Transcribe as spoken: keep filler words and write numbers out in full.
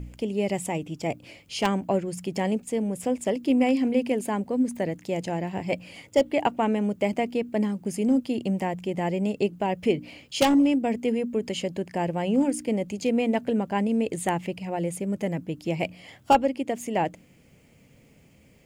के लिए रसाई दी जाए। शाम और रूस की जानिब से मुसलसल कीमियाई हमले के इल्जाम को मुस्तरद किया जा रहा है, जबकि अक़वाम मुत्तहिदा के पनाह गुज़ीनों की इमदाद के इदारे ने एक बार फिर शाम में बढ़ते हुए पुरतशद्दुद कार्रवाइयों और उसके नतीजे में नकल मकानी में इजाफे के हवाले से मुतनब्बे किया है। खबर की तफसीलात।